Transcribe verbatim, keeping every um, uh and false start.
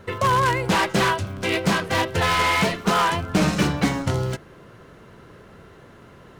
Boy, watch out, here comes that playboy.